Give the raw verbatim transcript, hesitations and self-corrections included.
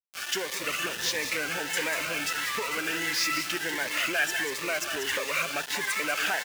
Draw to the block, she ain't going home tonight, homes. Put her in the knee, she be giving my nice blows, nice blows. That will have my kids in a pack.